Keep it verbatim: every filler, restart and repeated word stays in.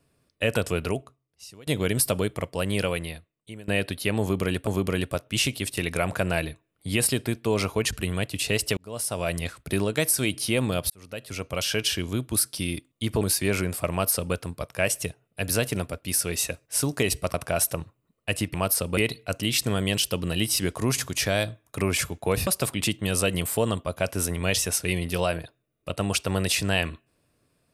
Это твой друг? Сегодня говорим с тобой про планирование. Именно эту тему выбрали, выбрали подписчики в телеграм-канале. Если ты тоже хочешь принимать участие в голосованиях, предлагать свои темы, обсуждать уже прошедшие выпуски и полную свежую информацию об этом подкасте, обязательно подписывайся. Ссылка есть под подкастом. А теперь теперь отличный момент, чтобы налить себе кружечку чая, кружечку кофе. Просто включить меня задним фоном, пока ты занимаешься своими делами. Потому что мы начинаем.